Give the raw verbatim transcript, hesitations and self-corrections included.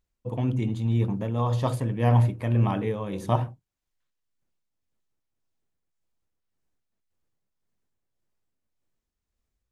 برومبت انجينير ده اللي هو الشخص اللي بيعرف يتكلم مع الاي اي، صح؟